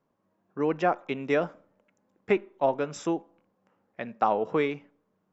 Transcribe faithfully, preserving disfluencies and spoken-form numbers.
Rojak India Pig Organ Soup and Tau Huay